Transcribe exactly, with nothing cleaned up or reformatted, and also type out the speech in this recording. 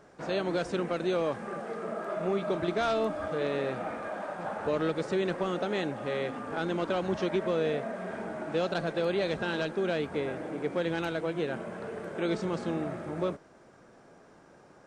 Sabíamos que iba a ser un partido muy complicado, eh, por lo que se viene jugando también. Eh, han demostrado muchos equipos de, de otras categorías que están a la altura y que, y que pueden ganarla a cualquiera. Creo que hicimos un, un buen